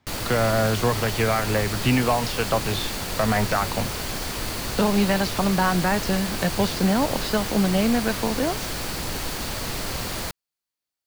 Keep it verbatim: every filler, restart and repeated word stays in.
Uh, zorgen dat je waarde levert. Die nuance, dat is waar mijn taak komt. Droom je wel eens van een baan buiten uh, PostNL of zelf ondernemen bijvoorbeeld?